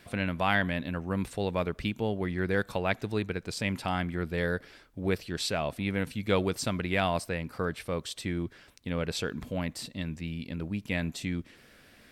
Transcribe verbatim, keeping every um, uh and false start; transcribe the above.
in an environment, in a room full of other people where you're there collectively, but at the same time, you're there with yourself. Even if you go with somebody else, they encourage folks to, you know, at a certain point in the in the weekend to